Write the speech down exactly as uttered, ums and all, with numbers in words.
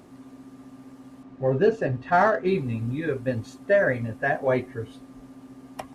For this entire evening you have been staring at that waitress.